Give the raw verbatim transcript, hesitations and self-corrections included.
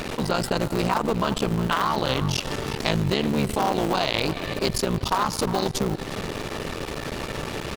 tells us that if we have a bunch of knowledge and then we fall away, it's impossible to